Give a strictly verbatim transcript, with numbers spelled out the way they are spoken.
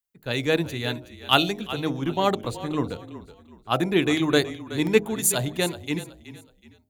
കൈകാര്യം ചെയ്യാൻ അല്ലെങ്കിൽ തന്നെ ഒരുപാട് പ്രശ്നങ്ങളുണ്ട്. അതിന്റെ ഇടയിലൂടെ നിന്നെ കൂടി സഹിക്കാൻ എനിക്ക്